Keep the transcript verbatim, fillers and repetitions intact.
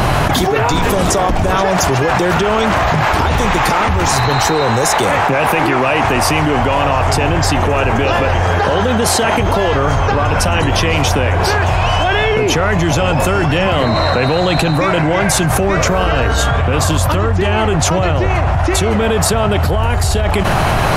keep a defense off balance with what they're doing. I think the converse has been true in this game. Yeah, I think you're right. They seem to have gone off tendency quite a bit, but only the second quarter, a lot of time to change things. The Chargers on third down. They've only converted once in four tries. This is third down and twelve. Two minutes on the clock, second.